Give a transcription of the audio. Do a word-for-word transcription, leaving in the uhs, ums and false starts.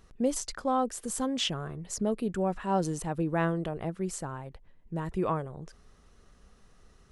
Mist clogs the sunshine. Smoky dwarf houses have we round on every side. Matthew Arnold.